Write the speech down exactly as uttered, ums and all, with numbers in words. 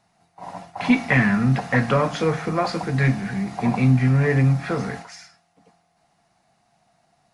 He earned a Doctor of Philosophy degree in engineering physics.